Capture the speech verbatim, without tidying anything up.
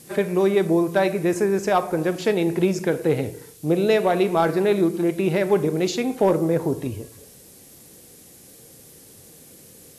फिर लो ये बोलता है कि जैसे जैसे आप कंजम्पशन इंक्रीज करते हैं मिलने वाली मार्जिनल यूटिलिटी है वो डिमिनिशिंग फॉर्म में होती है।